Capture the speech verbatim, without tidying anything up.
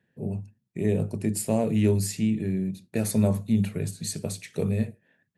Oh. Et à côté de ça, il y a aussi euh, person of interest. Je sais pas si tu connais.